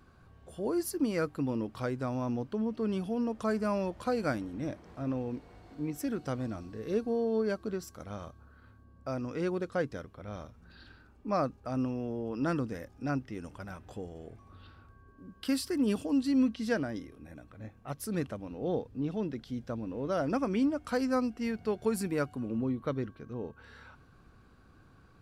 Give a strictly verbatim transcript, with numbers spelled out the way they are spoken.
小泉八雲の会談はもともと日本の会談を海外にねあの見せるためなんで、英語訳ですから、あの英語で書いてあるから、まああのなのでなんていうのかな、こう決して日本人向きじゃないよね。なんかね、集めたものを日本で聞いたものを、だからなんかみんな会談っていうと小泉八雲を思い浮かべるけど、